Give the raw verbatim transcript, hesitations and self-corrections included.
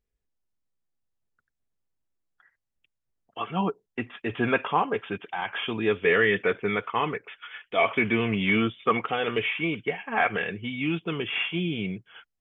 Well, no, it's it's in the comics. It's actually a variant that's in the comics. Doctor Doom used some kind of machine. Yeah, man, he used a machine